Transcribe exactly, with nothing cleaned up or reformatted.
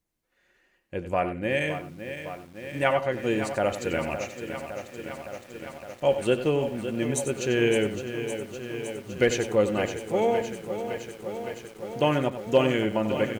Едва ли не, няма как да изкараш целия мач. Обзето не мисля, че беше кой знае какво. Дони Ван де Бек